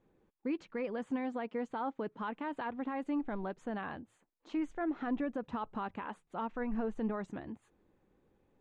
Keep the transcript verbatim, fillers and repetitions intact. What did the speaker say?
Reach great listeners like yourself with podcast advertising from Libsyn Ads. Choose from hundreds of top podcasts offering host endorsements.